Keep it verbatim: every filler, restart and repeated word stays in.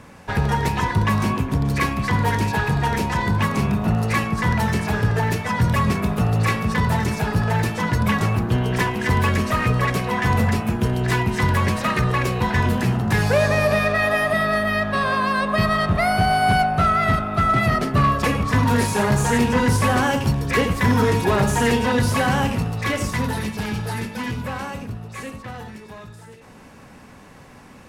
C'est le slag, et tout et toi c'est le slag. Qu'est-ce que tu dis, tu divagues, c'est pas du rock, c'est...